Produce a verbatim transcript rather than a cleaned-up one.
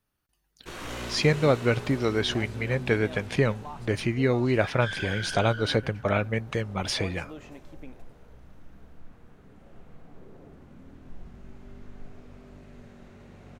Siendo advertido de su inminente detención, decidió huir a Francia, instalándose temporalmente en Marsella.